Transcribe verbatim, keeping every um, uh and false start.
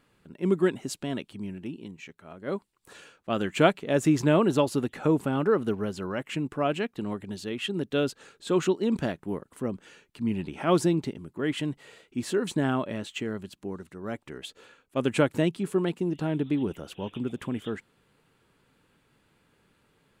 an immigrant Hispanic community in Chicago. Father Chuck, as he's known, is also the co-founder of the Resurrection Project, an organization that does social impact work from community housing to immigration. He serves now as chair of its board of directors. Father Chuck, thank you for making the time to be with us. Welcome to the twenty-first.